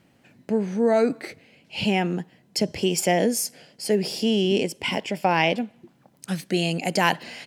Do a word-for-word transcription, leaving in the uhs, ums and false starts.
broke him to pieces. So he is petrified of being a dad.